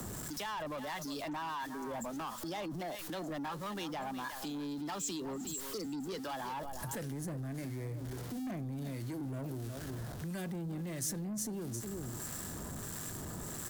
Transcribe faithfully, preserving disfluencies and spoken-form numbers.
ကြားရပေါ့ဗျာဒီအနာလူရပေါ့နော်ရိုက်နဲ့လုံးပြီးနောက်ဆုံးပေးကြတာမှဒီနောက်စီကိုတစ်ပြီးပြစ်သွားတာအသက်၄၅နှစ်အရွယ်ဦးနိုင်လင်းရဲ့ရုပ်လောင်းကိုလူနာတင်ရင်နဲ့စလင်းစီးရုံ